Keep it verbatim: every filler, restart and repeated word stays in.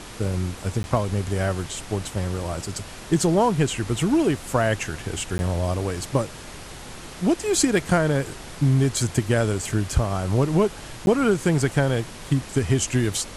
than I think probably maybe the average sports fan realizes. It's a, it's a long history, but it's a really fractured history in a lot of ways. But what do you see that kind of knits it together through time? What what what are the things that kind of keep the history of